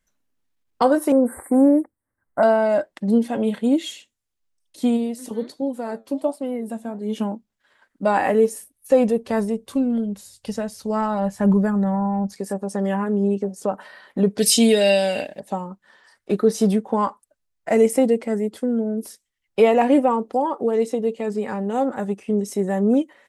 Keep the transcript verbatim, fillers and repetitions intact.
En fait, c'est une fille, heu, d'une famille riche qui se Mmh mh. retrouve à tout le temps se mêler des affaires des gens. Bah, elle essaye de caser tout le monde, que ça soit, heu, sa gouvernante, que ça soit sa meilleure amie, que ce soit le petit, heu, enfin, écossais du coin. Elle essaye de caser tout le monde et elle arrive à un point où elle essaye de caser un homme avec une de ses amies